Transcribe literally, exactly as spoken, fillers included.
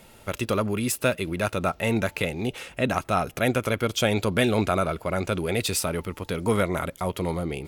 Partito Laburista e guidata da Enda Kenny è data al trentatré per cento, ben lontana dal quarantadue per cento necessario per poter governare autonomamente.